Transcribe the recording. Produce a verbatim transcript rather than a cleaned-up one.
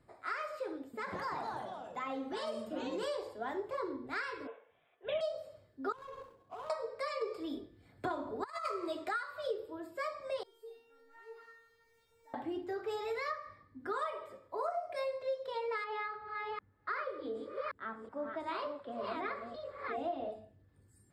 Asham thy way to Swantam Nadu means God own country. भगवान ने काफी फुर्सत में इसे बनाया, तभी तो करेगा God's own country कहलाया। आइए आपको कराएं कहना है।